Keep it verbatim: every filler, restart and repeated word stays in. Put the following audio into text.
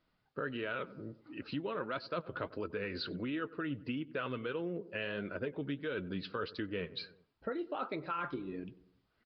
Bergie, if you want to rest up a couple of days, we are pretty deep down the middle, and I think we'll be good these first two games. Pretty fucking cocky, dude.